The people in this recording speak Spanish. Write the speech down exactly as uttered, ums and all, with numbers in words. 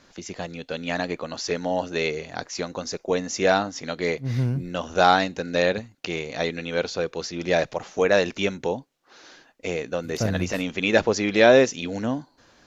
física newtoniana que conocemos de acción-consecuencia, sino que Ujú. nos da a entender que hay un universo de posibilidades por fuera del tiempo, eh, donde se analizan Totalmente. infinitas posibilidades y uno